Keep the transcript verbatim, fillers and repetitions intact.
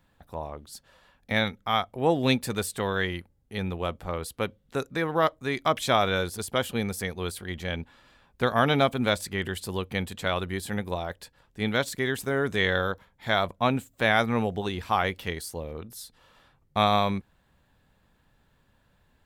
backlogs. And uh, we'll link to the story in the web post. But the, the the upshot is, especially in the Saint Louis region, there aren't enough investigators to look into child abuse or neglect. The investigators that are there have unfathomably high caseloads. Um,